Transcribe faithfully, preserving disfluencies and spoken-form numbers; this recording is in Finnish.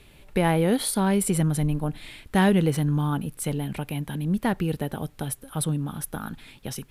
Ja jos saisi semmoisen niin kuin täydellisen maan itselleen rakentaa, niin mitä piirteitä ottaa asuinmaastaan ja sitten